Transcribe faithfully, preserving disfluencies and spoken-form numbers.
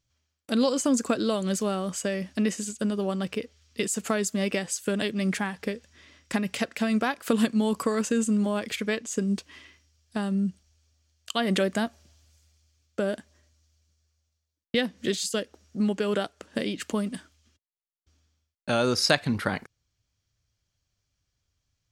And a lot of the songs are quite long as well. So, and this is another one, like it, it surprised me, I guess, for an opening track. It kind of kept coming back for like more choruses and more extra bits. And um, I enjoyed that. But yeah, it's just like more build up at each point. Uh, the second track.